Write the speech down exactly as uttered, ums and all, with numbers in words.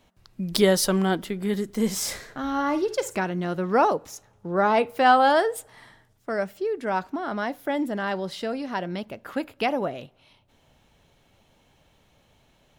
Guess I'm not too good at this. Ah, uh, you just gotta know the ropes. Right, fellas? For a few drachma, my friends and I will show you how to make a quick getaway.